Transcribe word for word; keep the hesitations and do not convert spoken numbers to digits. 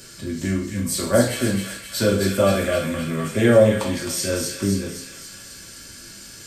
to do insurrection, so they thought they had him under a barrel. Jesus says, prove it.